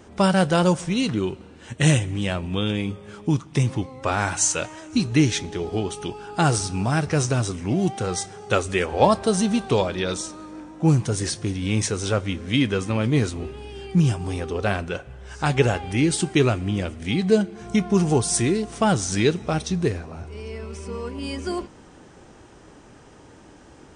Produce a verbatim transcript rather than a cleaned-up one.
para dar ao filho. É, minha mãe, o tempo passa e deixa em teu rosto as marcas das lutas, das derrotas e vitórias. Quantas experiências já vividas, não é mesmo? Minha mãe adorada, agradeço pela minha vida e por você fazer parte dela. Teu sorriso